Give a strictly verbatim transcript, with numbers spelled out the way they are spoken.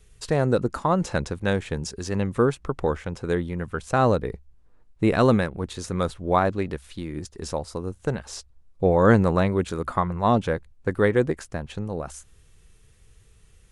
Understand that the content of notions is in inverse proportion to their universality. The element which is the most widely diffused is also the thinnest, or, in the language of the common logic, the greater the extension, the less.